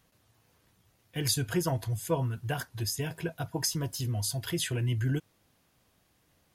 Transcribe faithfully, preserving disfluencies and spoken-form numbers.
Elle se présente en forme d'arc de cercle approximativement centré sur la nébuleuse.